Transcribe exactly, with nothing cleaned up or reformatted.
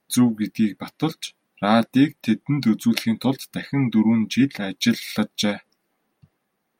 зөв гэдгийг баталж, радийг тэдэнд үзүүлэхийн тулд дахин дөрвөн жил ажиллажээ.